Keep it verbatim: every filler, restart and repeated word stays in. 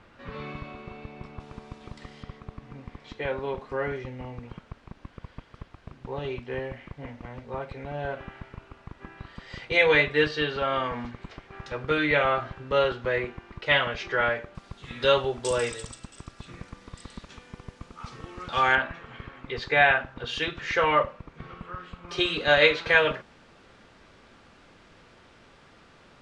It's got a little corrosion on the blade there. I ain't liking that. Anyway, this is um a Booyah Buzzbait Counter-Strike, double bladed. Alright, it's got a super sharp T uh, Excalibur